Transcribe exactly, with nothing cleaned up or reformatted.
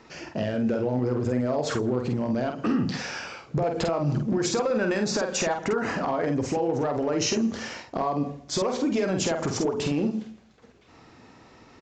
And along with everything else, we're working on that. But um, we're still in an inset chapter uh, in the flow of Revelation. Um, so let's begin in chapter fourteen.